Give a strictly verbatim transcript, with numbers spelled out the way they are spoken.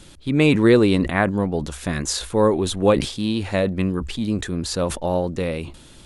He made really an admirable defense, for it was what he had been repeating to himself all day.